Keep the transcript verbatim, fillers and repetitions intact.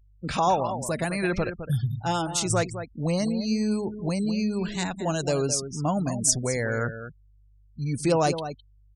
columns. Like I needed to put it. Um, she's like, when you when you have one of those moments where you feel like